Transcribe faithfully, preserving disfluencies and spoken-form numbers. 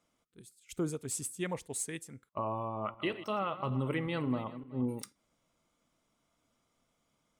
То есть что из этого система, что сеттинг? Это одновременно...